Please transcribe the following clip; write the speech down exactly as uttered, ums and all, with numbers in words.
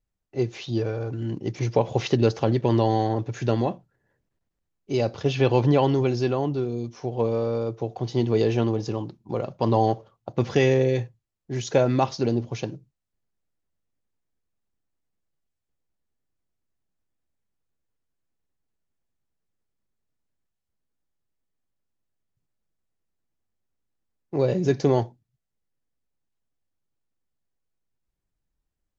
Et puis, euh, et puis je vais pouvoir profiter de l'Australie pendant un peu plus d'un mois. Et après, je vais revenir en Nouvelle-Zélande euh, pour, euh, pour continuer de voyager en Nouvelle-Zélande. Voilà, pendant à peu près jusqu'à mars de l'année prochaine. Ouais, exactement.